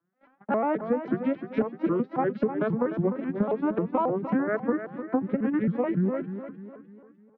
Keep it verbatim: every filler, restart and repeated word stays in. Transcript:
Five, six, six, jump through types of efforts, working thousand of volunteer efforts from community site.